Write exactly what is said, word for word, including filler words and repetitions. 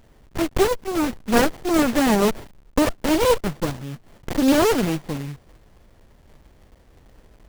It gives us less more avail or any of them to know anything.